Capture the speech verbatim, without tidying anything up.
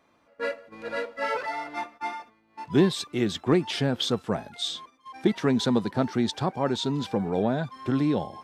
This is Great Chefs of France, featuring some of the country's top artisans from Rouen to Lyon.